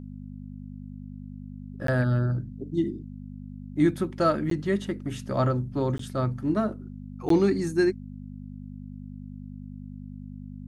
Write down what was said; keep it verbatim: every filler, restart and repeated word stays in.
Ee, y- YouTube'da video çekmişti aralıklı oruçlu hakkında. Onu izledik.